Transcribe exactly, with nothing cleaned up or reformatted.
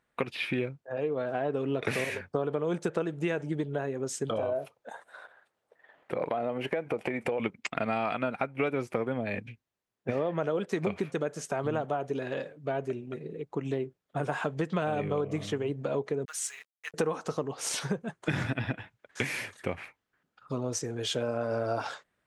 فكّرتش فيها. أيوه، عادي أقول لك طالب، طالب، أنا قُلت طالب دي هتجيب النهاية بس آه. أنت طب أنا المشكلة أنت قُلت لي طالب، أنا أنا لحد دلوقتي باستخدمها يعني. آه، ما أنا قُلت طف ممكن تبقى تستعملها إمم. بعد ال بعد ال الكلية، أنا حبيت ما ما أوديكش أيوه. بعيد بقى وكده، بس أنت رُحت خلاص. تحفة. خلاص يا باشا